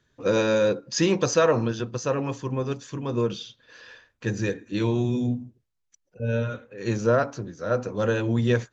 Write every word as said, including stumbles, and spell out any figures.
Ah, sim, passaram, mas passaram a formador de formadores. Quer dizer, eu. ah, exato, exato. Agora o I F